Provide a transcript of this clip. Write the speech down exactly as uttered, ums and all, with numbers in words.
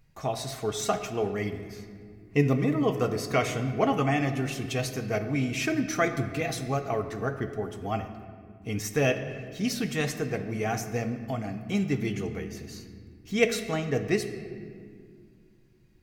causes for such low ratings. In the middle of the discussion, one of the managers suggested that we shouldn't try to guess what our direct reports wanted. Instead, he suggested that we ask them on an individual basis. He explained that this